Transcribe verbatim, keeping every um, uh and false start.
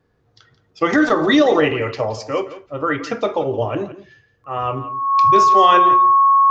So here's a real radio telescope, a very typical one. Um, this one